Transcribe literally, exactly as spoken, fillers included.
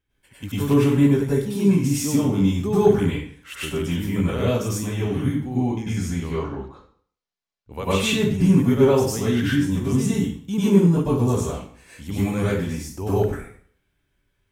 и в то же время такими веселыми и добрыми, что дельфин радостно ел рыбку из ее рук. Вообще Бин выбирал в своей жизни друзей именно по глазам. Ему нравились добрые,